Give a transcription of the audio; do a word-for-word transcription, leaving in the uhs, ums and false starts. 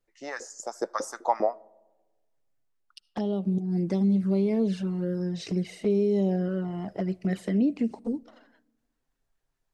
Qui est-ce? Ça s'est passé comment? Alors, mon dernier voyage, euh, je l'ai fait euh, avec ma famille, du coup.